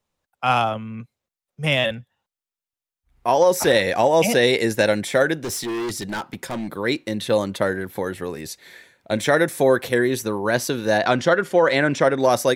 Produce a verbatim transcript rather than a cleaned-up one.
Um, man. All I'll say, all I'll say is that Uncharted, the series, did not become great until Uncharted four's release. Uncharted four carries the rest of that. Uncharted four and Uncharted Lost